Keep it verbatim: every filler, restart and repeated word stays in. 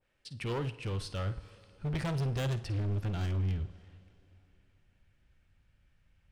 George Joestar, who becomes indebted to him with an I O U.